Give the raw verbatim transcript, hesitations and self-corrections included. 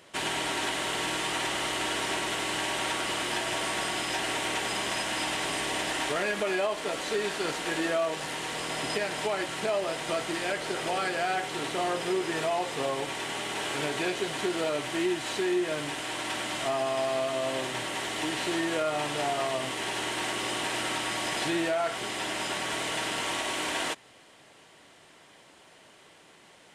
For anybody else that sees this video, you can't quite tell it, but the X and Y axis are moving also. In addition to the B C and uh, B C and uh, Z axis.